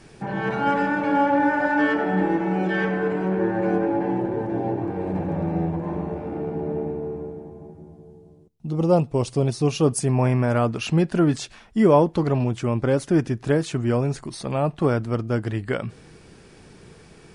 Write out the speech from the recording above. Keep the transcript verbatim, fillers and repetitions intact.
Dobar dan, poštovani slušalci, moje ime je Radoš Mitrović i u autogramu ću vam predstaviti treću violinsku sonatu Edvarda Griga.